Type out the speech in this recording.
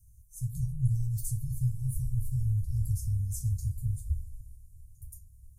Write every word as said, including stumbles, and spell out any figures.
Sie glauben gar nicht, zu wie vielen Auffahrunfällen mit Einkaufswagen es jeden Tag kommt.